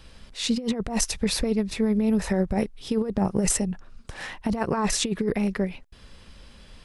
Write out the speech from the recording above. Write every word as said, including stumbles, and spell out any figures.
She did her best to persuade him to remain with her, but he would not listen, and at last she grew angry.